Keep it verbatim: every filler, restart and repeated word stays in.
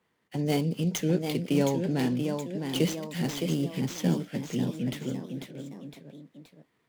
and then interrupted, and then the, interrupted old man, the old man, just as he himself had been interrupted.